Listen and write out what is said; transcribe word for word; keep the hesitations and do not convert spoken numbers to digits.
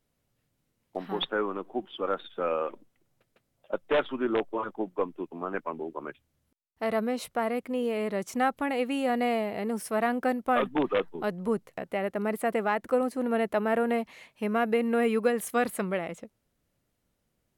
Compose થયું અને ખૂબ સરસ, અત્યાર સુધી લોકોને ખૂબ ગમતું હતું, મને પણ બહુ ગમે છે. રમેશ પારેખની એ રચના પણ એવી અને એનું સ્વરાંકન પણ અદ્ભુત અદ્ભુત અદ્ભુત. અત્યારે તમારી સાથે વાત કરું છું ને મને તમારો ને હેમાબેનનો એ યુગલ સ્વર સંભળાય છે.